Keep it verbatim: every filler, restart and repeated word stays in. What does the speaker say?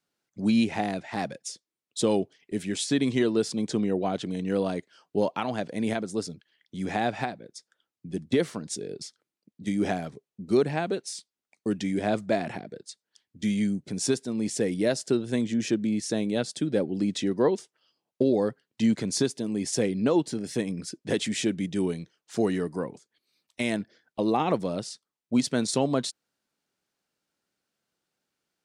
we have habits. So if you're sitting here listening to me or watching me and you're like, well, I don't have any habits. Listen, you have habits. The difference is, do you have good habits or do you have bad habits? Do you consistently say yes to the things you should be saying yes to that will lead to your growth? Or do you consistently say no to the things that you should be doing for your growth? And a lot of us, we spend so much